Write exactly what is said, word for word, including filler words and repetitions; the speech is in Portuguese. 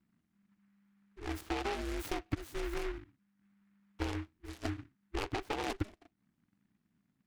Mas para isso é preciso